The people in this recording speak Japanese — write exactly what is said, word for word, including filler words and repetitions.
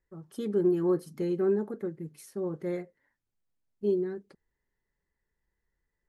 気分に応じていろんなことできそうでいいなと。